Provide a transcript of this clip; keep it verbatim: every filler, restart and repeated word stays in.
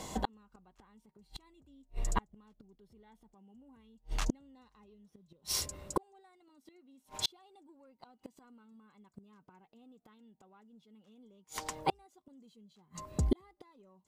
at ang mga kabataan sa Christianity at matuto sila sa pamumuhay ng naayon sa Diyos. Kung wala namang service, siya ay nag-workout kasama ang mga anak niya para anytime na tawagin siya ng N L E X ay nasa kondisyon siya. Lahat tayo